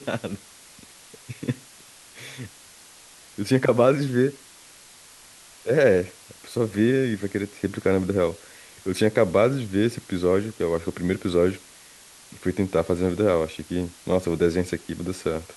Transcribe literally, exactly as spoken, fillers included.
Cara, eu tinha acabado de ver. É, a pessoa vê e vai querer replicar na vida real. Eu tinha acabado de ver esse episódio, que eu acho que é o primeiro episódio, e fui tentar fazer na vida real. Achei que, nossa, eu vou desenhar isso aqui, vai dar certo.